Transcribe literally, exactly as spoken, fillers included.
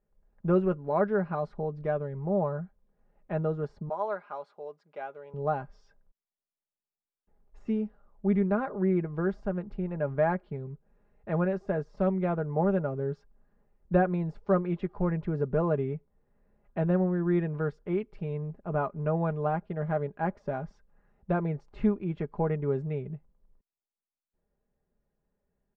those with larger households gathering more, and those with smaller households gathering less. See, we do not read verse seventeen in a vacuum, and when it says some gathered more than others, that means from each according to his ability. And then when we read in verse eighteen about no one lacking or having excess, that means to each according to his need.